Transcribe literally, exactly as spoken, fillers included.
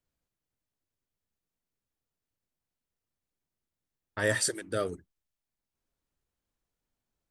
هيحسم الدوري.